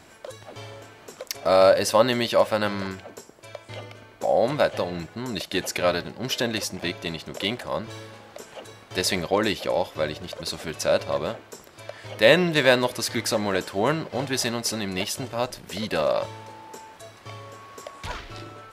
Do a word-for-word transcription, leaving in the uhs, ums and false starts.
Äh, es war nämlich auf einem Baum weiter unten und ich gehe jetzt gerade den umständlichsten Weg, den ich nur gehen kann. Deswegen rolle ich auch, weil ich nicht mehr so viel Zeit habe. Denn wir werden noch das Glücksamulett holen und wir sehen uns dann im nächsten Part wieder.